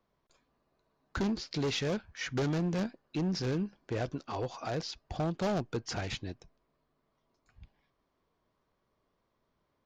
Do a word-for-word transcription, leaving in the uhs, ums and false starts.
Künstliche schwimmende Inseln werden auch als Ponton bezeichnet.